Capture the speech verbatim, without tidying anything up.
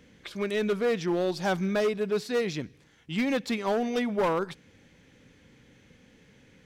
when individuals have made a decision. Unity only works